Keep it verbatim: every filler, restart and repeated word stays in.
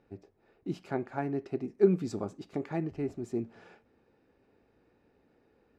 Ich kann keine Teddys, irgendwie sowas, ich kann keine Teddys mehr sehen.